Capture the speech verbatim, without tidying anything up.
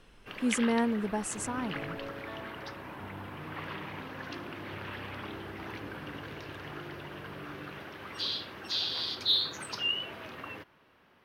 He's a man of the best society.